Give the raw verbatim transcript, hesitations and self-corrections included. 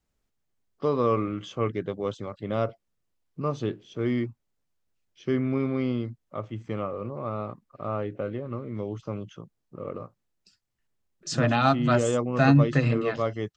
todo el sol que te puedes imaginar. No sé, soy, soy muy, muy aficionado, ¿no? A, a Italia, ¿no? Y me gusta mucho, la verdad. No sé Suena si hay algún otro país bastante en genial. Europa que